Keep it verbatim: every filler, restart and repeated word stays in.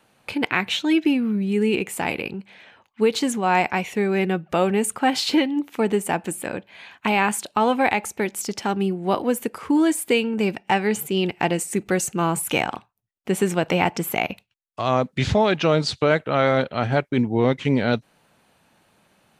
can actually be really exciting, which is why I threw in a bonus question for this episode. I asked all of our experts to tell me what was the coolest thing they've ever seen at a super small scale. This is what they had to say. Uh, before I joined SPECT, I, I had been working at